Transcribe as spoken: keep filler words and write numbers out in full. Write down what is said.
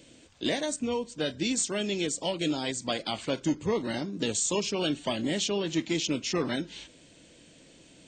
Let us note that this training is organized by AFLA two program, the social and financial education of children,